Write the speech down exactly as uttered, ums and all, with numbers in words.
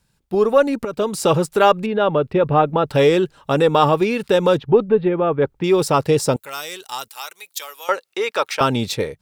પૂર્વની પ્રથમ સહસ્ત્રાબ્દિના મધ્યભાગમાં થયેલ અને મહાવીર તેમજ બુદ્ધ જેવા વ્યક્તિઓ સાથે સંકળાયેલ આ ધાર્મિક ચળવળ એ કક્ષાની છે.